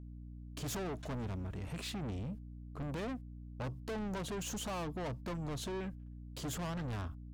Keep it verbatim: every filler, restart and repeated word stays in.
기소권이란 말이에요. 핵심이. 근데 어떤 것을 수사하고 어떤 것을 기소하느냐.